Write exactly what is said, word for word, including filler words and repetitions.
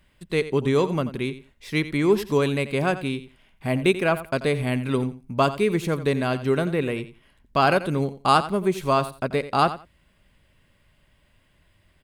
ਤੇ ਉਦਯੋਗ ਮੰਤਰੀ ਸ਼੍ਰੀ ਪੀਯੂਸ਼ ਗੋਇਲ ਨੇ ਕਿਹਾ ਕਿ ਹੈਂਡੀਕ੍ਰਾਫਟ ਅਤੇ ਹੈਂਡਲੂਮ ਬਾਕੀ ਵਿਸ਼ਵ ਦੇ ਨਾਲ ਜੁੜਨ ਦੇ ਲਈ ਭਾਰਤ ਨੂੰ ਆਤਮਵਿਸ਼ਵਾਸ ਅਤੇ ਆਤਮ